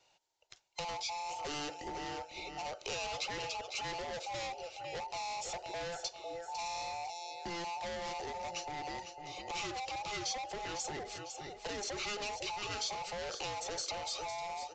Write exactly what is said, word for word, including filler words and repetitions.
Compassion for yourself. There's a hidden compassion for our ancestors.